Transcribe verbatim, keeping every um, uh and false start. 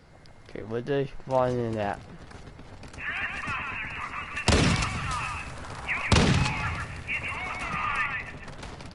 Okay, what they spawn in at?